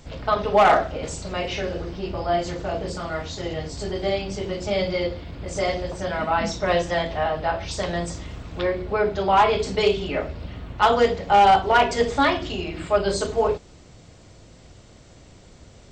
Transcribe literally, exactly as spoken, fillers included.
come to work is to make sure that we keep a laser focus on our students. To the deans who've attended, Miz Edmondson, our Vice President, uh, Doctor Simmons, we're, we're delighted to be here. I would uh, like to thank you for the support